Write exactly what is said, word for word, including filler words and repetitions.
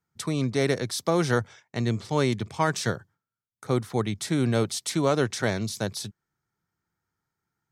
between data exposure and employee departure. Code forty-two notes two other trends that suggest